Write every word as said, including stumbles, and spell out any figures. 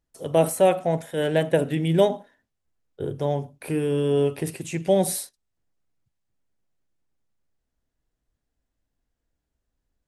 Barça contre l'Inter de Milan. Euh, Donc, euh, qu'est-ce que tu penses?